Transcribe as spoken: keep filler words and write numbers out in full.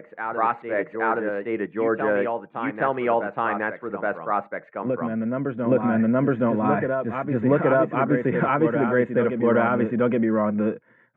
out of prospects out of the state of Georgia. You tell me all the time. You tell me all the time that's where the best prospects come from. Look, man, the numbers don't lie. Look, man, the numbers don't lie. Just look it up. Obviously, the great state of Florida. Obviously, don't get me wrong. The